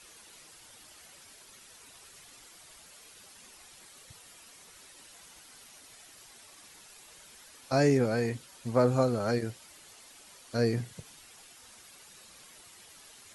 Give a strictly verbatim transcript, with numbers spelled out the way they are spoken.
ايوه ايوه، فالهالا، ايوه ايوه.